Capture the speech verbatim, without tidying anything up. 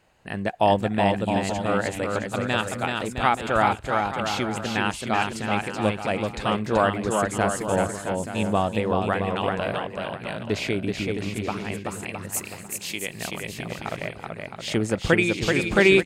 And the, all the men used her as like a mascot. They propped her up, and she was the mascot to make it look like Tom Girardi was successful. Meanwhile, they were running all the the shady shady behind the scenes. She didn't know anything about it. She was a pretty, pretty, pretty.